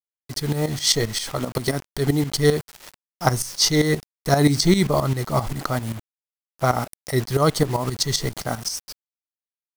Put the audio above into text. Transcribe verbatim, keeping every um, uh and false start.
میتونه شش. حالا باید ببینیم که از چه دریجه‌ای به آن نگاه میکنیم و ادراک ما به چه شکل است.